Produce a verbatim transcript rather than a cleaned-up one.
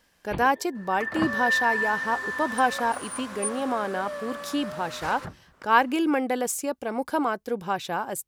कदाचित् बाल्टी भाषायाः उपभाषा इति गण्यमाना पुर्खी भाषा कारगिल् मण्डलस्य प्रमुखमातृभाषा अस्ति।